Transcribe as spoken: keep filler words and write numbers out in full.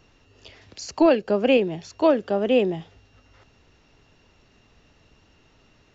сколько время сколько время